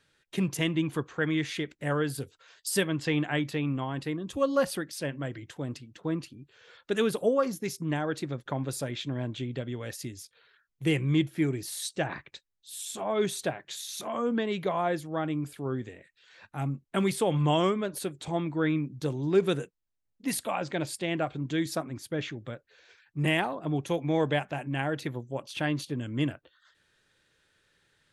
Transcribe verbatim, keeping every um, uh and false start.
contending for premiership eras of seventeen, eighteen, nineteen, and to a lesser extent, maybe twenty twenty. But there was always this narrative of conversation around G W S is their midfield is stacked, so stacked, so many guys running through there. Um, and we saw moments of Tom Green deliver that this guy's going to stand up and do something special. But now, and we'll talk more about that narrative of what's changed in a minute,